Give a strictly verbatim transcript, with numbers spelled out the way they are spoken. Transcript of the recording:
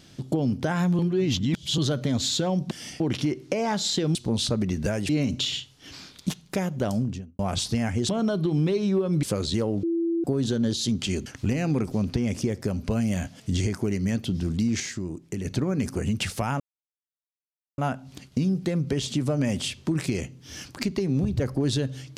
contarmos disso, atenção, porque essa é uma responsabilidade, gente. E cada um de nós tem a semana do meio ambiente fazer alguma coisa nesse sentido. Lembra quando tem aqui a campanha de recolhimento do lixo eletrônico? A gente fala intempestivamente. Por quê? Porque tem muita coisa